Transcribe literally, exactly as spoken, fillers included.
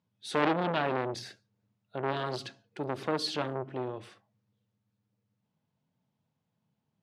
Solomon Islands advanced to the first round playoff.